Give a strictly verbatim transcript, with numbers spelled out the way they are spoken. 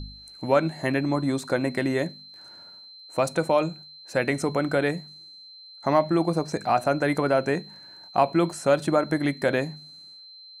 One handed mode use करने के लिए first of all settings open करें। हम आप लोगों को सबसे आसान तरीका बताते, आप लोग सर्च बार पे क्लिक करें,